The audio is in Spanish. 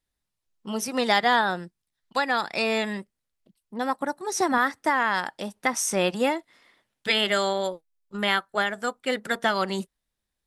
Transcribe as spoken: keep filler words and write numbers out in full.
Muy similar a, bueno, em, no me acuerdo cómo se llamaba esta, esta serie, pero me acuerdo que el protagonista